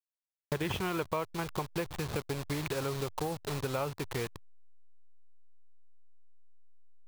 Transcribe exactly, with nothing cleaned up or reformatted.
Additional apartment complexes have been built along the coast in the last decade.